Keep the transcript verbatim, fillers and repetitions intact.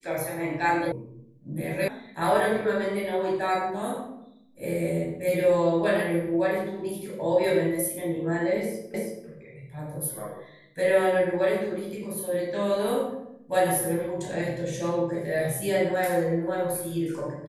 sea, me encanta. De re- Ahora últimamente no voy tanto, eh, pero bueno, en los lugares turísticos, obviamente sin animales, es porque es espantoso, pero en los lugares turísticos sobre todo, bueno, se ve mucho de estos shows que te decía, el nuevo, del nuevo circo, que